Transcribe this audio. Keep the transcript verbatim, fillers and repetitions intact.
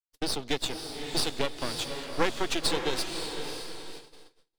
This will get you. This is a gut punch. Ray Pritchard said this.